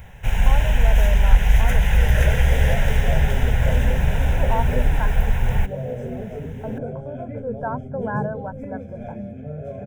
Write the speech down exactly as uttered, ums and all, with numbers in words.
Often practice and concluded to adopt the latter weapon of defense.